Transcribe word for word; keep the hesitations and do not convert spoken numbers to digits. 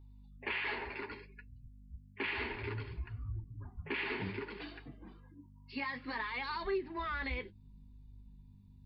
Just what I always wanted.